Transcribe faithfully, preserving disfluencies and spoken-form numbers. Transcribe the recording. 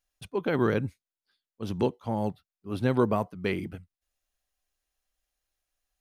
This book I read was a book called It Was Never About the Babe.